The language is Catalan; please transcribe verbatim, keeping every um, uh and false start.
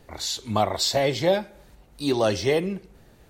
marceja i la gent